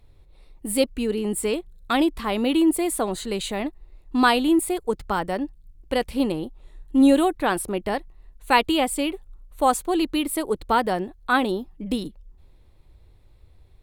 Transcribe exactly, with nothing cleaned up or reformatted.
जे प्युरिनचे आणि थायमिडीनचे संश्लेषण, मायलिनचे उत्पादन, प्रथिने, न्यूरोट्रांसमीटर, फॅटी ॲसिड, फॉस्फोलिपिडचे उत्पादन आणि डी.